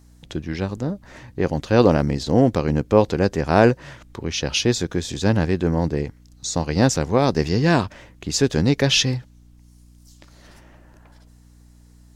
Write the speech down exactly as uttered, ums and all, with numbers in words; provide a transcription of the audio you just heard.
du jardin et rentrèrent dans la maison par une porte latérale pour y chercher ce que Suzanne avait demandé, sans rien savoir des vieillards qui se tenaient cachés.